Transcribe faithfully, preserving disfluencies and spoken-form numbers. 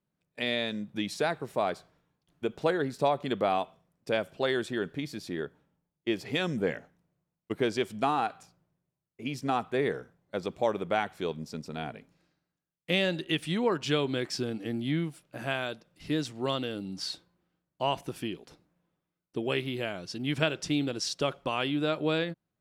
and the sacrifice, the player he's talking about, to have players here and pieces here, is him there. Because if not, he's not there as a part of the backfield in Cincinnati. And if you are Joe Mixon and you've had his run-ins off the field the way he has, and you've had a team that has stuck by you that way,